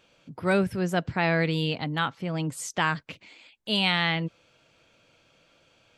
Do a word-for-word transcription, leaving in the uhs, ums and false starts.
growth was a priority and not feeling stuck. And